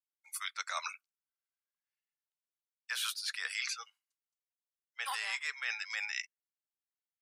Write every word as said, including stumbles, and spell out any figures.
Hun følte dig gammel. Jeg synes, det sker hele tiden. Men Nå, det er ja. ikke, men, men